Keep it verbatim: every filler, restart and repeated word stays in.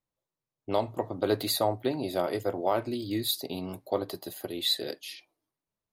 Non-probability sampling is however widely used in qualitative research.